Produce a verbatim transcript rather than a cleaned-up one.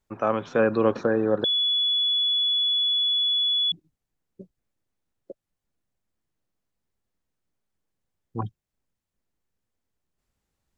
انت عامل فيها إيه؟ دورك فيها ايه ولا إيه؟